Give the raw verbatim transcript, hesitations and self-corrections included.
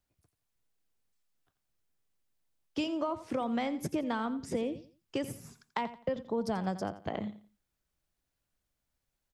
King of romance के नाम से किस एक्टर को जाना जाता है?